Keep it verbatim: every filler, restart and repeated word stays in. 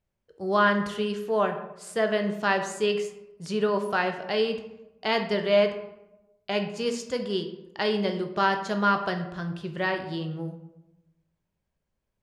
One three four seven five six zero five eight at the rate ꯑꯦꯛꯖꯤꯁꯇꯒꯤ ꯑꯩꯅ ꯂꯨꯄꯥ ꯆꯃꯥꯄꯟ ꯐꯪꯈꯤꯕ꯭ꯔꯥ ꯌꯦꯡꯎ꯫